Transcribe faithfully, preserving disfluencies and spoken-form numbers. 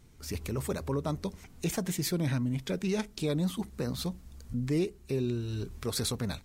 si es que lo fuera. Por lo tanto, esas decisiones administrativas quedan en suspenso del proceso penal.